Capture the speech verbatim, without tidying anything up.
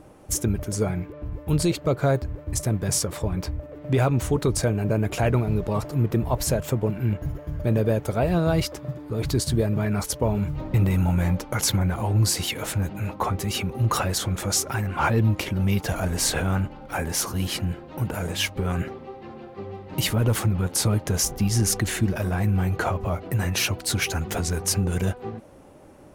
letzte Mittel sein. Unsichtbarkeit ist dein bester Freund. Wir haben Fotozellen an deiner Kleidung angebracht und mit dem Offset verbunden. Wenn der Wert drei erreicht, leuchtest du wie ein Weihnachtsbaum. In dem Moment, als meine Augen sich öffneten, konnte ich im Umkreis von fast einem halben Kilometer alles hören, alles riechen und alles spüren. Ich war davon überzeugt, dass dieses Gefühl allein meinen Körper in einen Schockzustand versetzen würde.